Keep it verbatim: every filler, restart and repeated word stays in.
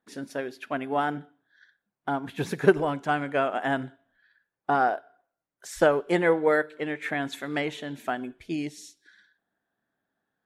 since I was twenty-one, um, which was a good long time ago. And uh, so inner work, inner transformation, finding peace,